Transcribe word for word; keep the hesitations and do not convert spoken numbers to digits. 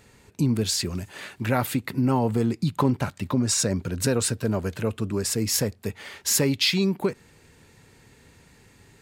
in versione graphic novel. I contatti come sempre zero sette nove tre otto due sei sette sei cinque.